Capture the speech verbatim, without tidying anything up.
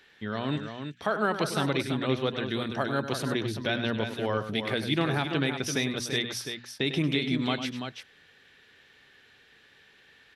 your own, your own. Partner up with somebody who knows what they're doing. Partner up with somebody who's been there before, because you don't have to make the same mistakes. They can get you much, much